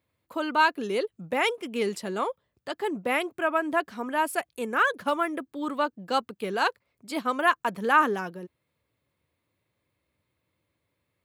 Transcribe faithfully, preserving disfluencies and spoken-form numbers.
खोलबाक लेल बैंक गेल छलहुँ तखन बैंक प्रबंधक हमरासँ एना घमंडपूर्वक गप्प कयलक जे हमरा अधलाह लागल।